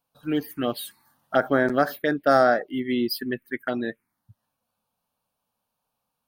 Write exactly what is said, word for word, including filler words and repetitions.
penwythnos, ac mae'n fachgen da i fi sy'n medru canu.